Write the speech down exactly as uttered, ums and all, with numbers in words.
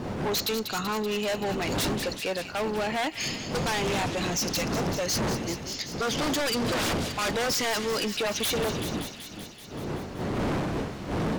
Posting कहाँ हुई है वो मेंशन करके रखा हुआ है, तो काइंडली आप यहाँ से चेकआउट कर सकते हैं। दोस्तों जो इनके ऑर्डर्स हैं वो इनके ऑफिशियल